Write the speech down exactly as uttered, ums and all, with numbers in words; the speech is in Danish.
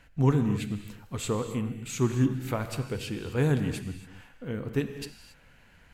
modernisme, og så en solid faktabaseret realisme. Og den